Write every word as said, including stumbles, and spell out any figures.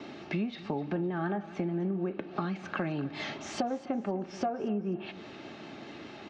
beautiful banana cinnamon whip ice cream. So simple, so easy.